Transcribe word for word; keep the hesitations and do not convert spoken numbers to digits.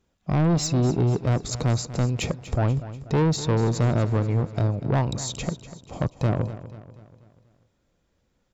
I C A Alps Custom Checkpoint, De Souza Avenue and Wang's Check Hotel.